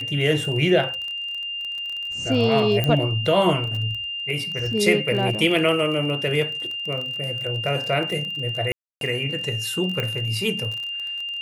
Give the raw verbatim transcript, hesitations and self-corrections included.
actividad en su vida. No, Sí, es un por- montón. Dice, pero che, sí, claro. permitime, no, no, no, no te había pre- preguntado esto antes, me parece increíble, te súper felicito.